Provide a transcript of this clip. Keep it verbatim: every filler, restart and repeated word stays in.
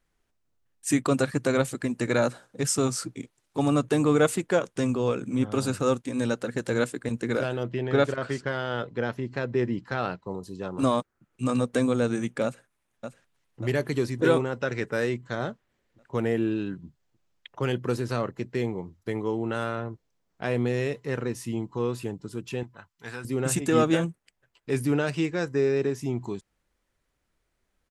Sí, con tarjeta gráfica integrada. Eso es, y como no tengo gráfica, tengo, el- mi Ah, procesador tiene la tarjeta gráfica o sea, integrada. no tienes Gráficos. gráfica, gráfica dedicada, como se llama. No, no, no tengo la dedicada. Mira que yo sí tengo Pero, una tarjeta dedicada con el, con el procesador que tengo. Tengo una A M D R cinco doscientos ochenta. Esa es de ¿y una si te va giguita. bien? Es de una giga, es de D D R cinco.